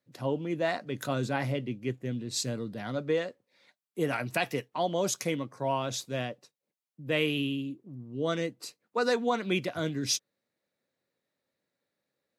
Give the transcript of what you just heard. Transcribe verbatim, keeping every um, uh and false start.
told me that because I had to get them to settle down a bit. It, in fact, it almost came across that they wanted, well, they wanted me to understand.